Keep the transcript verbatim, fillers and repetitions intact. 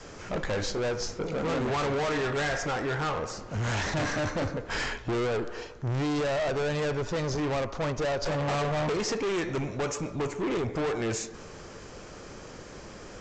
Okay, so that's... The, well, you want to water your grass, not your house. You're right. The, uh, are there any other things that you want to point out to anyone? Uh, basically, the, what's, what's really important is